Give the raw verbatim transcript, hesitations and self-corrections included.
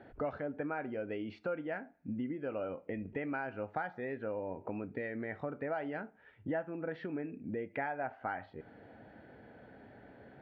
Coge el temario de historia, divídelo en temas o fases o como te, mejor te vaya y haz un resumen de cada fase.